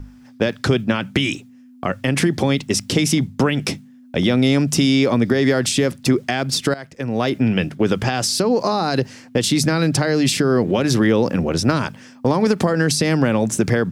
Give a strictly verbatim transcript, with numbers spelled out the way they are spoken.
That could not be. Our entry point is Casey Brink, a young E M T on the graveyard shift to abstract enlightenment with a past so odd that she's not entirely sure what is real and what is not. Along with her partner, Sam Reynolds, the pair